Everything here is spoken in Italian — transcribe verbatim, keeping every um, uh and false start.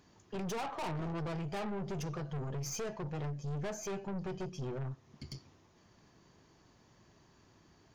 Il gioco ha una modalità multigiocatore, sia cooperativa sia competitiva.